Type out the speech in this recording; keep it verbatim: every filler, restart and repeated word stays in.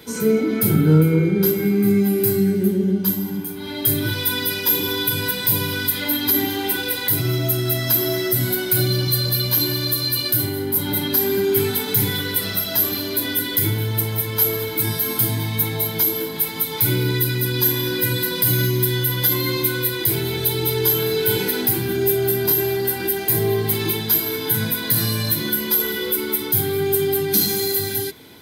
sẽ lời